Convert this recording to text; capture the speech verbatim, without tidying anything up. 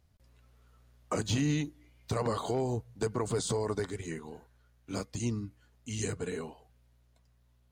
Allí trabajó de profesor de griego, latín y hebreo.